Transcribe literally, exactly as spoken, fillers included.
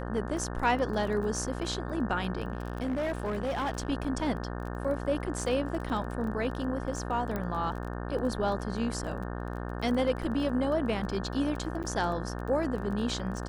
that this private letter was sufficiently binding, and therefore they ought to be content, for if they could save the Count from breaking with his father-in-law, it was well to do so, and that it could be of no advantage either to themselves or the Venetians